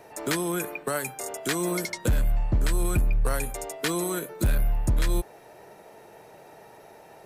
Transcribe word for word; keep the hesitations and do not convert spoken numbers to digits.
Do it right, do it left, do it right, do it left, do it.